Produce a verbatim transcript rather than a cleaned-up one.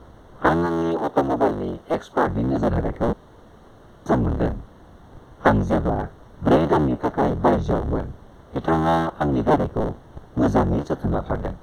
आंनि अट'मबाइलनि एक्सपार्टनि नोजोर होनायखौ जों मोनदों। आं जेब्ला ब्रै दाननि थाखाय बायजोआवमोन, बिथाङा आंनि गारिखौ मोजाङै जोथोन लाफादों।